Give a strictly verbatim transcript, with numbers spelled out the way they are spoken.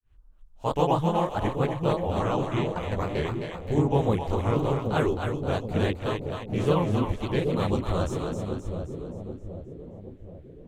শতবাহনৰ আধিপত্য অমৰাৱতীৰ আশে-পাশে পূৰ্ব মধ্য ভাৰতৰ আৰু দাক্ষিণাত্যত নিজৰ মূল ভেটিতে সীমাবদ্ধ আছিল।